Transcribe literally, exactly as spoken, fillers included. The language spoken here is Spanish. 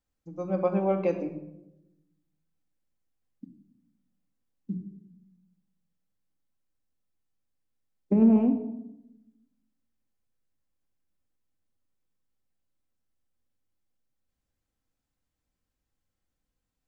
Entonces me pasa igual que a ti. Ujú.